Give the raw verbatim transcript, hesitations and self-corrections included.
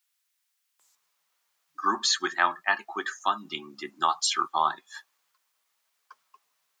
Groups without adequate funding did not survive.